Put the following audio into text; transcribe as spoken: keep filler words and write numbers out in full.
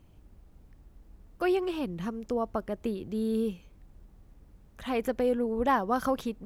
ก็ยังเห็นทำตัวปกติดีใครจะไปรู้ด่ะว่าเขาคิด